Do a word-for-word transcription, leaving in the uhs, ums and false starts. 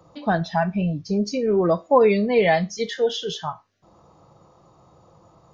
这款产品已经进入了货运内燃机车市场。